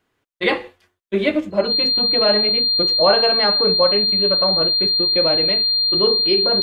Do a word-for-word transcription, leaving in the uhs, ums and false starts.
ठीक है। तो ये कुछ भरूच के स्तूप के बारे में थी। कुछ और अगर मैं आपको इंपॉर्टेंट चीजें बताऊं भरूच के स्तूप के बारे में, तो दोस्त एक बार